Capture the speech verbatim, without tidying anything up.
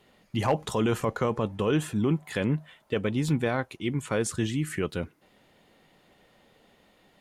Die Hauptrolle verkörpert Dolph Lundgren, der bei diesem Werk ebenfalls Regie führte.